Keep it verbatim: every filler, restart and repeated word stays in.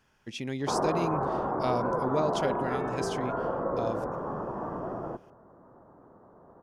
You know, you're studying um, a well-tread ground, the history of